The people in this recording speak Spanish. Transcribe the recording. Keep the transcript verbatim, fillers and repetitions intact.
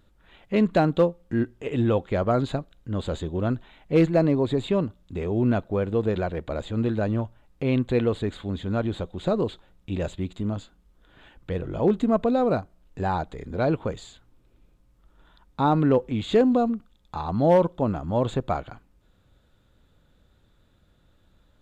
En tanto, lo que avanza, nos aseguran, es la negociación de un acuerdo de la reparación del daño entre los exfuncionarios acusados y las víctimas. Pero la última palabra la tendrá el juez. AMLO y Sheinbaum, amor con amor se paga.